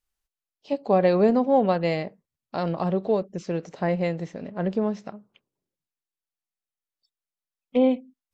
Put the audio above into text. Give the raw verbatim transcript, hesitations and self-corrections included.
結構あれ上の方まで、あの、歩こうってすると大変ですよね。歩きました？え、